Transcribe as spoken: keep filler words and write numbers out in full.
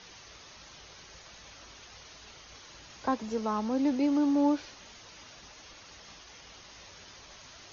Как дела, мой любимый муж?